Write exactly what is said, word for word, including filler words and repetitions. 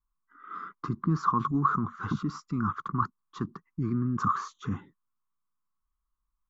Тэднээс холгүйхэн фашистын автоматчид игнэн зогсжээ.